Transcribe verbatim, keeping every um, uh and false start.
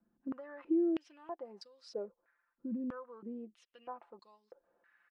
And there are heroes nowadays also, who do noble deeds, but not for gold.